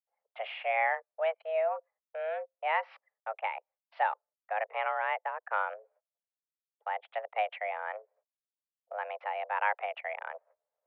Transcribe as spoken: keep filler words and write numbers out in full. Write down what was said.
to share with you? Hmm? Yes? Okay, so go to panel riot dot com, pledge to the Patreon. Let me tell you about our Patreon.